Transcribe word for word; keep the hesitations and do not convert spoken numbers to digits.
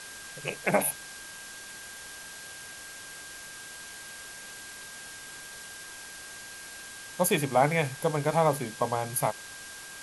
ก็สี่สิบล้านไงก็มันก็เท่ากับสี่ประมาณสาม